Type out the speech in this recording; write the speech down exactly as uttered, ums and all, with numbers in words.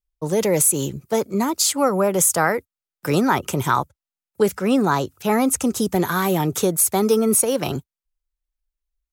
literacy, but not sure where to start? Greenlight can help. With Greenlight, parents can keep an eye on kids' spending and saving.